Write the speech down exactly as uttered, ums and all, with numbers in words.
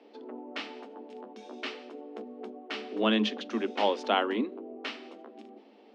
one inch extruded polystyrene,